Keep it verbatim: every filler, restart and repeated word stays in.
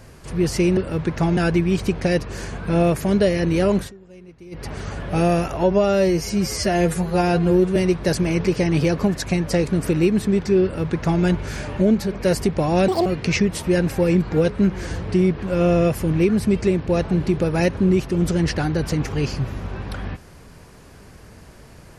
Wir sehen, bekommen auch die Wichtigkeit von der Ernährungssouveränität. Aber es ist einfach auch notwendig, dass wir endlich eine Herkunftskennzeichnung für Lebensmittel bekommen und dass die Bauern geschützt werden vor Importen, die von Lebensmittelimporten, die bei weitem nicht unseren Standards entsprechen.